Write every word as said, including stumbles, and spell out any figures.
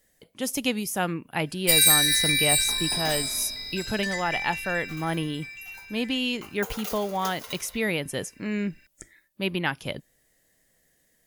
Just to give you some ideas on some gifts, because you're putting a lot of effort, money. Maybe your people want experiences. Mm, maybe not kids.